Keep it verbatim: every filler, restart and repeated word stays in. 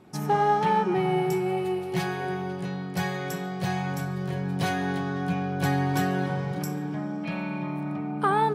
For me. I'm